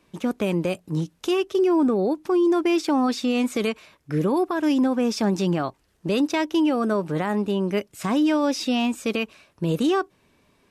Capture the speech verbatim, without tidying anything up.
に拠点で日系企業のオープンイノベーションを支援するグローバルイノベーション事業、ベンチャー企業のブランディング、採用を支援するメディア。